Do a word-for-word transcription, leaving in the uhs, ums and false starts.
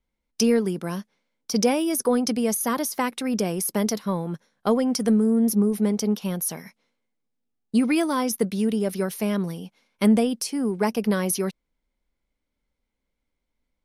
Dear Libra, today is going to be a satisfactory day spent at home, owing to the moon's movement in Cancer. You realize the beauty of your family, and they too recognize your